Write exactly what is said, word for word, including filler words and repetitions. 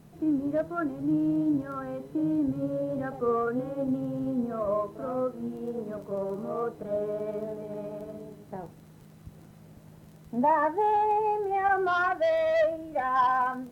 Si mira pone niño, e si mira pone niño, proviño como tres. Chao. Da de mi amadeira.